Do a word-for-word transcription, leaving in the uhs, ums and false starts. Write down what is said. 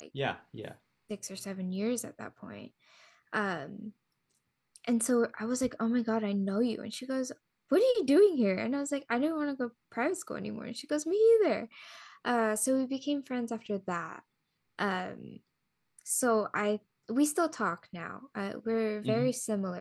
like yeah yeah six or seven years at that point. Um and so I was like, oh my God, I know you. And she goes, what are you doing here? And I was like, I didn't want to go private school anymore. And she goes, me either. Uh so we became friends after that. Um so I we still talk now. Uh we're very mm-hmm. similar